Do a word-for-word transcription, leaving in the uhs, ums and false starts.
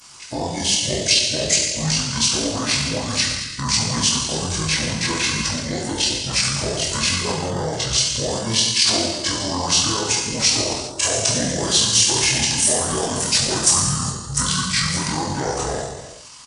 On the slopes, slopes, losing deceleration more energy. There's a risk of unintentional injection into a blood vessel, which can cause vision abnormalities, blindness, stroke, temporary scabs, or scarring. Talk to a licensed specialist to find out if it's right for you. Visit Juvederm dot com.